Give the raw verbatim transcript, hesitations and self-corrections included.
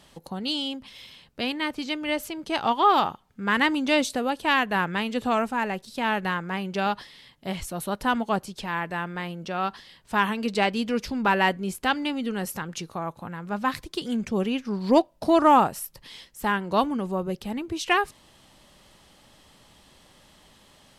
کنیم به این نتیجه میرسیم که آقا منم اینجا اشتباه کردم، من اینجا تعارف علکی کردم، من اینجا احساساتم قاطی کردم، من اینجا فرهنگ جدید رو چون بلد نیستم نمیدونستم چی کار کنم. و وقتی که اینطوری رک و راست سنگامون رو وا بکنیم پیشرفت